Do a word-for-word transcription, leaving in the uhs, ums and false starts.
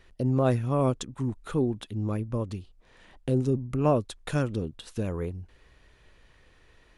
and my heart grew cold in my body, and the blood curdled therein.